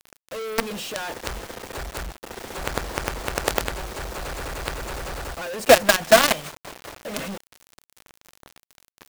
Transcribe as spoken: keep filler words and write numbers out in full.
Oh, getting shot. Wow, this guy's not dying. I mean,